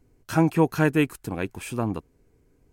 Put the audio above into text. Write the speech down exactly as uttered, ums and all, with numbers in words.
環境を変えていくっていうのが一個手段だ